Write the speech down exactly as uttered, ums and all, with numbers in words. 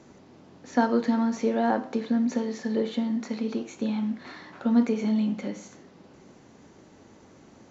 Salbutamol syrup, Difflam solution, Celebrex D M, Promethazine linctus.